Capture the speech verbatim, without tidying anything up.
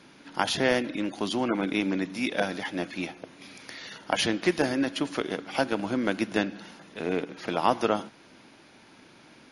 عشان ينقذونا من ايه؟ من الضيقة اللي احنا فيها. عشان كده هنا تشوف حاجة مهمة جدا في العذراء،